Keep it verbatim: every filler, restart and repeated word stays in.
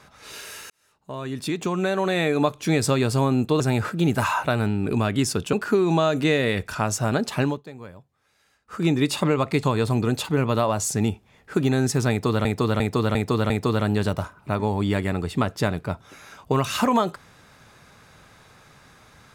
어, 일찍이 존 레논의 음악 중에서 여성은 또 세상의 흑인이다라는 음악이 있었죠. 그 음악의 가사는 잘못된 거예요. 흑인들이 차별받게 더 여성들은 차별받아 왔으니 흑인은 세상에 또 다른 또 다른 또 다른 또 다른 또 다른 여자다라고 이야기하는 것이 맞지 않을까. 오늘 하루만큼